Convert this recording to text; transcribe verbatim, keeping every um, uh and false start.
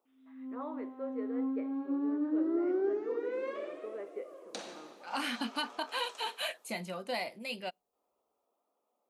然后我每次都觉得剪球真的特累，我感觉我的一生都在剪球上。剪球对那个。